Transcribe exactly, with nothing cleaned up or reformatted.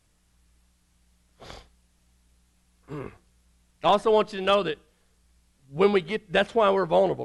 I also want you to know that when we get, that's why we're vulnerable,